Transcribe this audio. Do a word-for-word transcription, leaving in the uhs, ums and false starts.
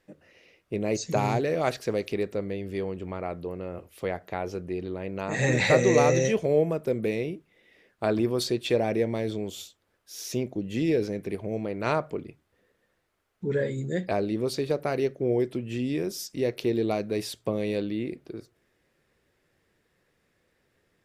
E na Itália, Sim. eu acho que você vai querer também ver onde o Maradona foi a casa dele lá em Nápoles. Tá do lado de É, Roma também. Ali você tiraria mais uns cinco dias entre Roma e Nápoles. por aí, né? Ali você já estaria com oito dias e aquele lá da Espanha ali,